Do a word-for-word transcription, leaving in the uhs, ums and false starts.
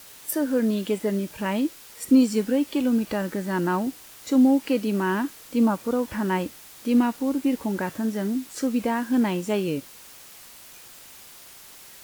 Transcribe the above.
सोहोरनि गेजेरनिफ्राय स्निजिब्रै किल'मिटार गोजानाव चुमौकेदिमा डिमापुराव थानाय डिमापुर बिरखं गाथोनजों सुबिदा होनाय जायो।